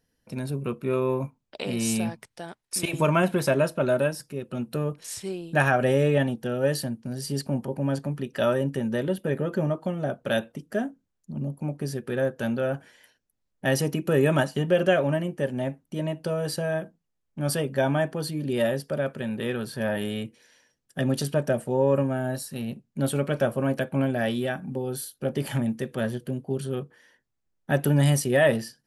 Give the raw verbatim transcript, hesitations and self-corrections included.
Tienen su propio, eh, sí, forma de Exactamente. expresar las palabras que de pronto Sí, las abrevian y todo eso. Entonces sí es como un poco más complicado de entenderlos, pero creo que uno con la práctica, uno como que se puede ir adaptando a, a ese tipo de idiomas. Y es verdad, uno en internet tiene toda esa, no sé, gama de posibilidades para aprender. O sea, eh, hay muchas plataformas, eh, no solo plataformas, ahorita con la I A, vos prácticamente puedes hacerte un curso a tus necesidades.